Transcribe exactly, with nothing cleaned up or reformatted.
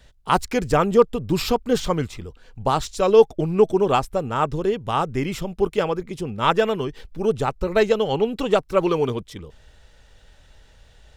আজকের যানজট তো দুঃস্বপ্নের শামিল ছিল! বাস চালক অন্য কোনও রাস্তা না ধরে বা দেরি সম্পর্কে আমাদের কিছু না জানানোয় পুরো যাত্রাটাই যেন অনন্ত যাত্রা বলে মনে হচ্ছিল।